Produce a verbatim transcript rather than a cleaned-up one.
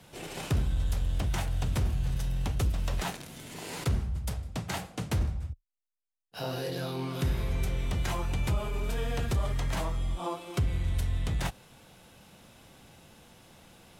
I don't